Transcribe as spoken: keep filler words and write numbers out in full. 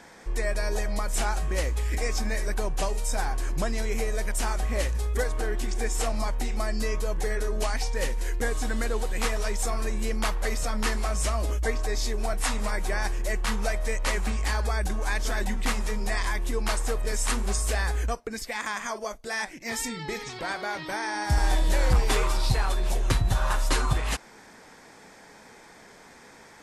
That I let my top back, edge your neck like a bow tie, money on your head like a top hat. Raspberry kicks that's on my feet, my nigga better watch that. Pedal to the middle with the headlights only in my face, I'm in my zone. Face that shit one T, my guy. Act you like that every hour. Why do I try? You can't deny. I kill myself, that's suicide. Up in the sky, high, how I fly. M C bitches, bye bye bye. I'm shouting, I'm stupid.